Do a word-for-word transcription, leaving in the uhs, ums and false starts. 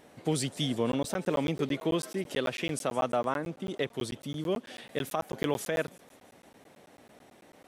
positivo, nonostante l'aumento dei costi, che la scienza vada avanti è positivo, e il fatto che l'offerta